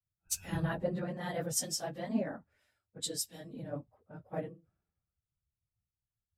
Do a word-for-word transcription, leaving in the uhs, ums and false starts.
And I've been doing that ever since I've been here, which has been, you know, quite a